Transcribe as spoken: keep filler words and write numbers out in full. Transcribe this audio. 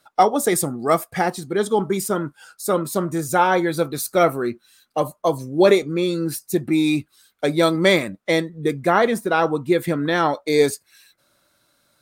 I would say some rough patches, but there's going to be some some some desires of discovery of, of what it means to be a young man. And the guidance that I would give him now is